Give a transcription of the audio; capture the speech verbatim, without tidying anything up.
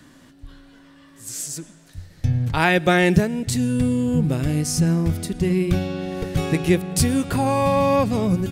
I bind unto myself today the gift to call on the